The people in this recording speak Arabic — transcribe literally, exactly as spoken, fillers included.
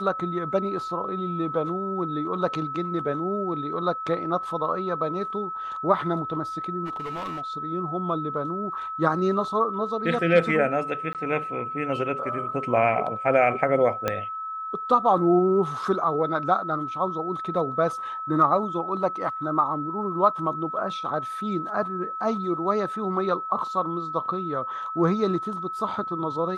لك اللي بني اسرائيل اللي بنوه، واللي يقول لك الجن بنوه، واللي يقول لك كائنات فضائيه بنته، واحنا متمسكين ان قدماء المصريين هم اللي بنوه. يعني نظر- في نظريات اختلاف كتير. يعني، قصدك في اختلاف في نظريات كتير بتطلع على الحلقة على الحاجة الواحدة يعني. طبعا. وفي الاول انا لا، ده انا مش عاوز اقول كده وبس، ده انا عاوز اقول لك احنا مع مرور الوقت ما بنبقاش عارفين أر- اي روايه فيهم هي الاكثر مصداقيه، وهي اللي تثبت صحه النظريه.